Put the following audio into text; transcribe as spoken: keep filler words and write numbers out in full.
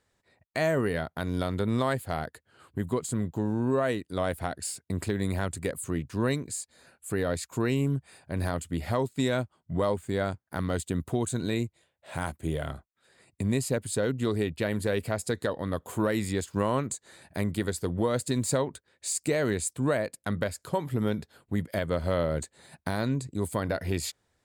Area and London life hack. We've got some great life hacks, including how to get free drinks, free ice cream, and how to be healthier, wealthier, and most importantly, happier. In this episode, you'll hear James Acaster go on the craziest rant and give us the worst insult, scariest threat, and best compliment we've ever heard. And you'll find out his